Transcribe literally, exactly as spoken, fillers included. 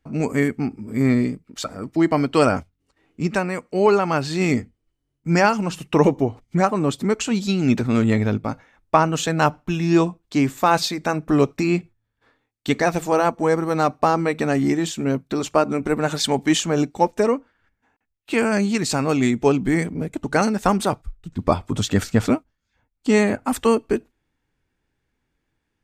που είπαμε τώρα ήταν όλα μαζί με άγνωστο τρόπο, με άγνωστη, με εξωγήινη τεχνολογία κτλ. Πάνω σε ένα πλοίο και η φάση ήταν πλωτή και κάθε φορά που έπρεπε να πάμε και να γυρίσουμε, τέλος πάντων πρέπει να χρησιμοποιήσουμε ελικόπτερο, και γύρισαν όλοι οι υπόλοιποι και του κάνανε thumbs up του τυπά που το σκέφτηκε αυτό. Και αυτό